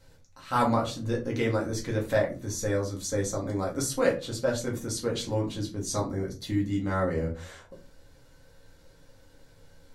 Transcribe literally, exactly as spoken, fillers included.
how much the, a game like this could affect the sales of, say, something like the Switch, especially if the Switch launches with something that's two D Mario.